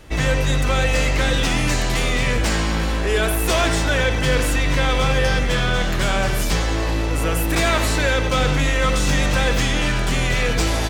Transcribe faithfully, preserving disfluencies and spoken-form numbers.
Твоей калитки я сочная персиковая мякоть, застрявшая поперек щитовидки.